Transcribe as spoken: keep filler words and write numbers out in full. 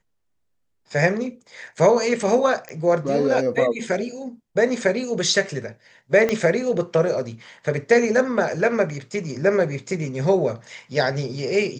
فاهمني؟ فهو إيه، فهو ايوه جوارديولا ايوه باني فاهم. فريقه باني فريقه بالشكل ده، باني فريقه بالطريقة دي. فبالتالي لمّا لمّا بيبتدي لمّا بيبتدي إن هو يعني ي إيه